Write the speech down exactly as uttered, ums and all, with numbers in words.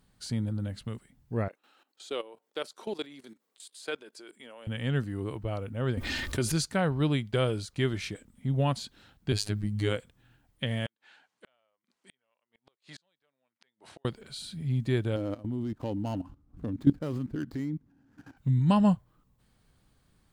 scene in the next movie. Right. So that's cool that he even said that to, you know, in an interview about it and everything, because this guy really does give a shit. He wants this to be good. And, uh, you know, I mean, look, he's only done one thing before this. He did a, a movie called Mama from two thousand thirteen. Mama.